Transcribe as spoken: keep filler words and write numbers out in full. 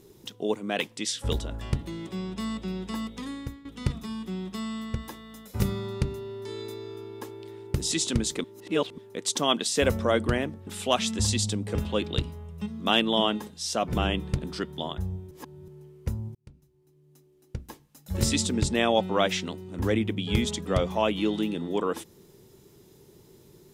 automatic disc filter. The system is complete. It's time to set a program and flush the system completely. Mainline, sub-main and drip line. The system is now operational and ready to be used to grow high yielding and water efficient